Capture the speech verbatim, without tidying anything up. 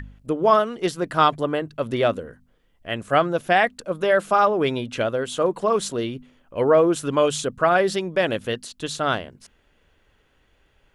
The one is the complement of the other, and from the fact of their following each other so closely arose the most surprising benefits to science.